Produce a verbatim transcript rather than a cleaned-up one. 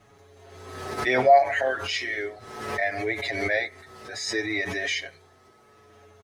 It won't hurt you, and we can make the city edition.